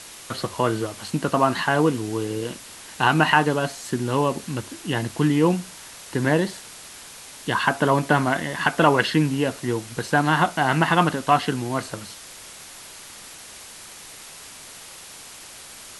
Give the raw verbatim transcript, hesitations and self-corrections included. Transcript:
نفسك خالص بقى. بس انت طبعا حاول، واهم حاجه بس اللي هو مت- يعني كل يوم تمارس. يعني حتى لو انت ما حتى لو عشرين دقيقه في اليوم، بس اهم اهم حاجه ما تقطعش الممارسه بس.